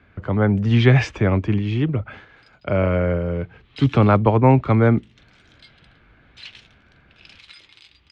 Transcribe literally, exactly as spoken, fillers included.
quand même digeste et intelligible, euh, tout en abordant quand même